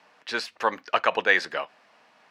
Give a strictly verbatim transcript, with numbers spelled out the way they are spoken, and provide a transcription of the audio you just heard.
just from a couple days ago.